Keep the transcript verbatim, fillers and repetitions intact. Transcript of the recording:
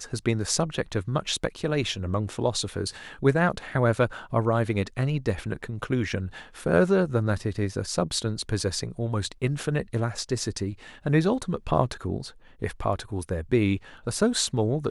effects has been the subject of much speculation among philosophers, without, however, arriving at any definite conclusion, further than that it is a substance possessing almost infinite elasticity, and whose ultimate particles, if particles there be, are so small that